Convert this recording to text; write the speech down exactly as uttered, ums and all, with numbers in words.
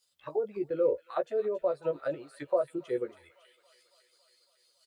భగవద్గీతలో ఆచార్యోపాసనం అని సిఫార్సు చేయబడింది.